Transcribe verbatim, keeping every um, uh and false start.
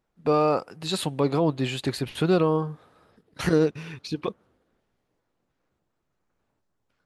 Bah, déjà, son background est juste exceptionnel, hein. Je sais pas.